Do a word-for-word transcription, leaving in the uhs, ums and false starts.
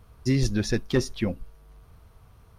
de cette question.